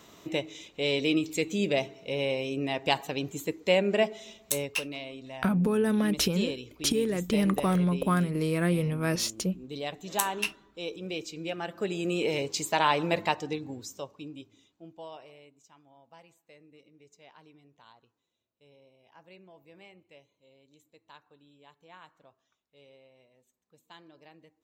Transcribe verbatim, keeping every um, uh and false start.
A Bola Martin tiela tien kwan makwan l'era University. Degli artigiani e invece in via Marcolini eh, ci sarà il mercato del gusto, quindi un po' eh, diciamo vari stand invece alimentari. Eh, avremo ovviamente eh, gli spettacoli a teatro, eh, quest'anno grande